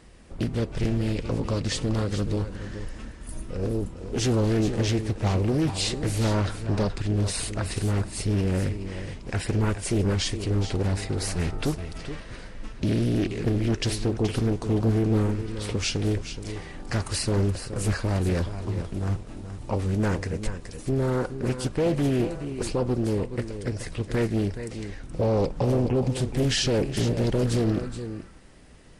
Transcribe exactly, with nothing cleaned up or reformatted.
i da primi ovogodišnju nagradu Živojin Žika Pavlović za doprinos afirmacije, afirmacije naše kinematografije u svetu. I juče ste u kulturnim krugovima slušali kako se on zahvalio na ovoj nagradi. Na Wikipediji, slobodnoj enciklopediji, o ovom glumcu piše da je rođen